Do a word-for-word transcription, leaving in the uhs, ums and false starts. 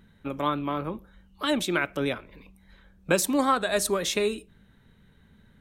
البراند مالهم ما يمشي مع الطليان يعني. بس مو هذا أسوأ شيء